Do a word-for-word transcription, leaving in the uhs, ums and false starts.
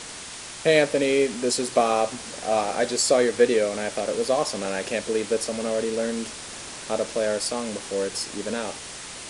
Hey Anthony, this is Bob. Uh, I just saw your video and I thought it was awesome, and I can't believe that someone already learned how to play our song before it's even out.